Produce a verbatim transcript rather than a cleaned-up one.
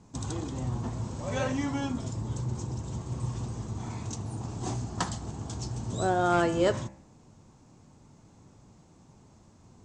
I got human. Uh, yep.